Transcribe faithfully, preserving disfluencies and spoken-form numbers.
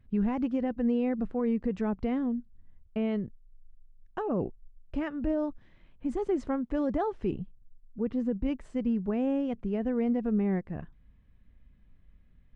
You had to get up in the air before you could drop down. And, oh, Captain Bill, he says he's from Philadelphia, which is a big city way at the other end of America.